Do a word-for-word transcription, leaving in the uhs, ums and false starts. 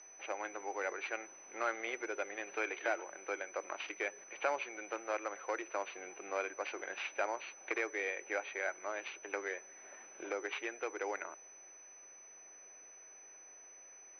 Se aumenta un poco la presión, no en mí, pero también en todo el equipo, en todo el entorno. Así que estamos intentando dar lo mejor y estamos intentando dar el paso que necesitamos. Creo que, que va a llegar, ¿no? Es, es lo que, lo que siento, pero bueno,